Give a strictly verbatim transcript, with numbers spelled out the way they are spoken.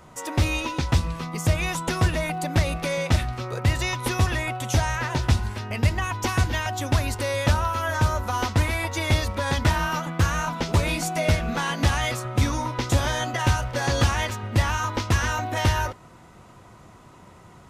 To me, you say it's too late to make it, but is it too late to try? And in our time that you wasted, all of our bridges burned down. I've wasted my nights, you turned out the lights. Now I'm par-